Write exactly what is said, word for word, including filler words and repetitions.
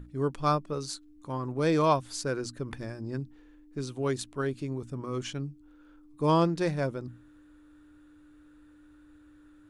"Your papa's gone way off," said his companion, his voice breaking with emotion. "Gone to heaven."